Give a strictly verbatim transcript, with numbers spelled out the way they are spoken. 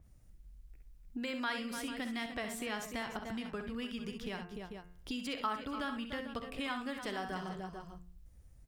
में मायूसी कन्नै पैसे आस्तै अपने बटुए गी दिक्खेआ की जे आटो दा मीटर पक्खे आंगर चला दा हा।